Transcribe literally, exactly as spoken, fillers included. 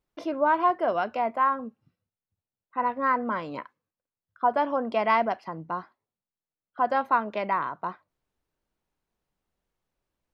คิดว่าถ้าเกิดว่าแกจ้างพนักงานใหม่อะเขาจะทนแกได้แบบฉันเปล่าเขาจะฟังแกด่าเปล่า